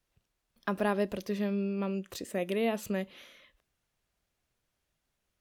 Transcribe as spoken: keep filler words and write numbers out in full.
A právě protože mám tři ségry a jsme